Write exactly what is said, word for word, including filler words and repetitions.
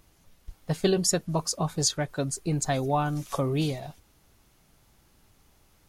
The film set box office records in Taiwan, Korea.